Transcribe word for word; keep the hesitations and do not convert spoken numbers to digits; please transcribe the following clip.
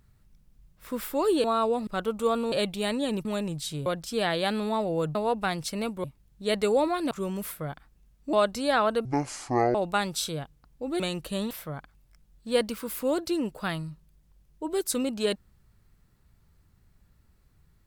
Fufuo yɛ nwa wɔ padodoɔ no aduane a ne ho anigye. Wɔde a yanoa wɔ wɔ bankye ne bro. Yɛde wɔma na kurom fra. Wɔde a wɔde bɛfra wɔ bankye a wobɛmenkan fra. Yɛde fufuo di nkwan. Wobɛtumi de